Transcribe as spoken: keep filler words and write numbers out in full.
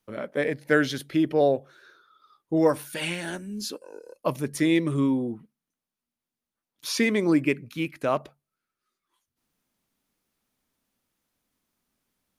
It, there's just people who are fans of the team who seemingly get geeked up